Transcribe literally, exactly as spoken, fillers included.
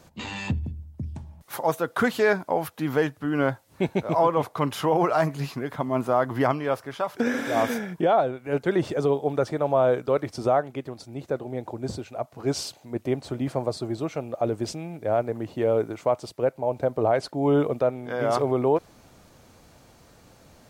Aus der Küche auf die Weltbühne. Out of control eigentlich, ne, kann man sagen. Wie haben die das geschafft, Lars? Ja, natürlich, also um das hier nochmal deutlich zu sagen, geht uns nicht darum, hier einen chronistischen Abriss mit dem zu liefern, was sowieso schon alle wissen, ja, nämlich hier schwarzes Brett, Mount Temple High School und dann ja, ging es ja. irgendwo los.